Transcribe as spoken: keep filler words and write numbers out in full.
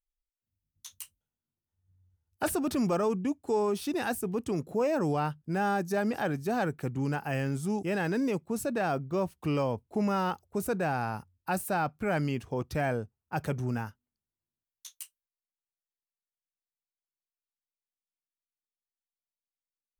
Asibitin Barau Dikko shi ne asibitin koyarwa na Jami'ar Jihar Kaduna a yanzu, yana nan ne kusa da Golf Club kuma kusa da Asa Pyramid Hotel a Kaduna.